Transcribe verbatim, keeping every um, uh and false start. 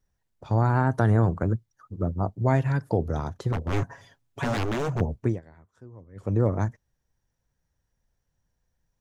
เพราะว่าตอนนี้ผมก็แบบว่าไหว้ท่ากบแล้วที่แบบว่าพยายามไม่ให้หัวเปียกอะครับคือผมเป็นคนที่แบบว่า